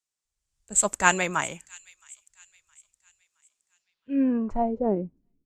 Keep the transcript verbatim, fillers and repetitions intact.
ประสบการณ์ใหม่ๆอืมใช่ใช่